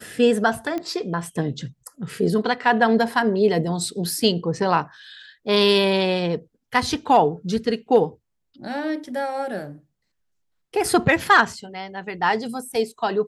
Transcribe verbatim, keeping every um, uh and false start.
Fiz bastante, bastante. Eu fiz um para cada um da família, deu uns, uns cinco, sei lá. É, cachecol de tricô, Ah, que da hora. que é super fácil, né? Na verdade, você escolhe o